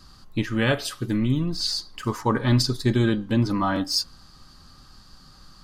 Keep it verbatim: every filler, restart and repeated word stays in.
It reacts with amines to afford N-substituted benzamides.